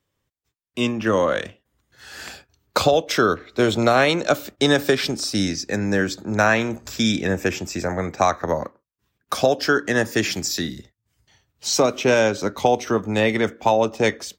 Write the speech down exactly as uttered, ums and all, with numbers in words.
Enjoy. Culture. There's nine inefficiencies and there's nine key inefficiencies I'm going to talk about. Culture inefficiency, such as a culture of negative politics,